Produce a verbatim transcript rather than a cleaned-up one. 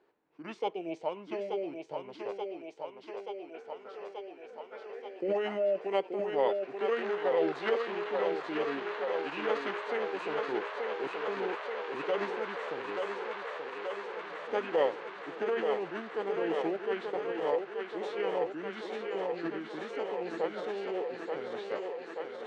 ふるさとの惨状を訴えました。講演を行ったのはウクライナから小千谷市に避難しているイリナ・シェフチェンコさんと夫のビタリ・サリツさんです。ふたりはウクライナの文化などを紹介したほか、ロシアの軍事侵攻によるふるさとの惨状を訴えました。